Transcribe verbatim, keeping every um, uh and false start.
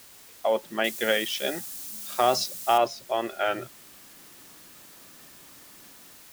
outmigration has us on an